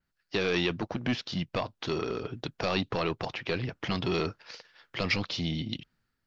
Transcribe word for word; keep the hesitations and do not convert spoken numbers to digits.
Il y a, il y a beaucoup de bus qui partent euh, de Paris pour aller au Portugal. Il y a plein de, plein de gens qui,